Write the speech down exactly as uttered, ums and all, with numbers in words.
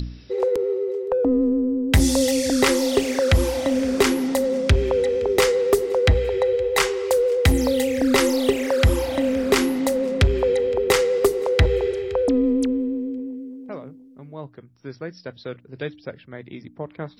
Hello, and welcome to this latest episode of the Data Protection Made Easy podcast,